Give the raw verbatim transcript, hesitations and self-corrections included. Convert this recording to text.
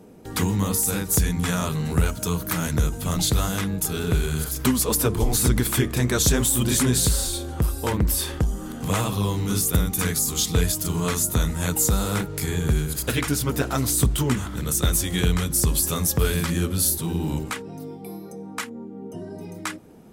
Du machst seit zehn Jahren Rap, doch keine Punchline trifft. Du's aus der Bronze gefickt, Henker, schämst du dich nicht? Und warum ist dein Text so schlecht, du hast dein Herz ergifft? Er regt es mit der Angst zu tun, denn das Einzige mit Substanz bei dir bist du.